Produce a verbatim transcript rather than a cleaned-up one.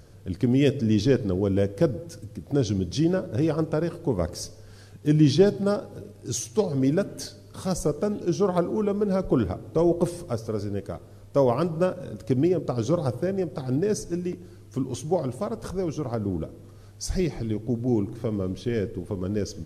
الكميات اللي جاتنا ولا كد تنجم تجينا هي عن طريق كوفاكس. اللي جاتنا استعملت خاصة الجرعة الأولى منها كلها، توقف أسترازينيكا، تو عندنا الكمية متاع الجرعة الثانية متاع الناس اللي في الأسبوع الفارط خذوا الجرعة الأولى. صحيح اللي قبول فما مشات وفما ناس